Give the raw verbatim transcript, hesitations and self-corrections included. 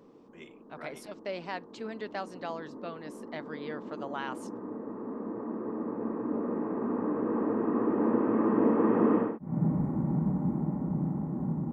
be. Okay, right? So if they had two hundred thousand dollars bonus every year for the last